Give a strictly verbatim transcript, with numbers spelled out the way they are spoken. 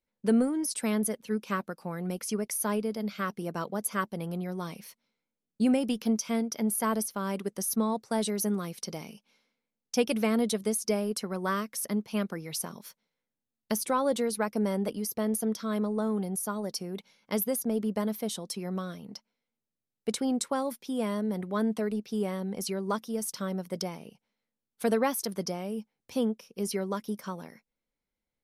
The moon's transit through Capricorn makes you excited and happy about what's happening in your life. You may be content and satisfied with the small pleasures in life today. Take advantage of this day to relax and pamper yourself. Astrologers recommend that you spend some time alone in solitude, as this may be beneficial to your mind. Between twelve p m and one thirty p m is your luckiest time of the day. For the rest of the day, pink is your lucky color.